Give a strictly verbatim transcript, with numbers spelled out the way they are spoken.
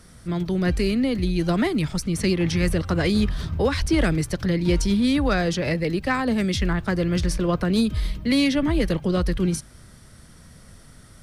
منظومتين لضمان حسن سير الجهاز القضائي واحترام استقلاليته، وجاء ذلك على هامش انعقاد المجلس الوطني لجمعية القضاة التونسية.